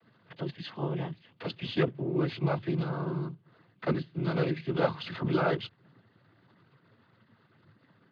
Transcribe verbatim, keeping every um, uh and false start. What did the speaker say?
αυτές τις χώρες, τα στοιχεία που έχει μάθει να κάνει την αναλύση του δάχους σε χαμηλά ύψη.